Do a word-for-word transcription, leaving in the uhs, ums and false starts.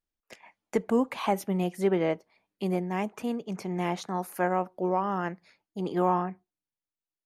The book has been exhibited in the nineteenth International Fair of Quran in Iran.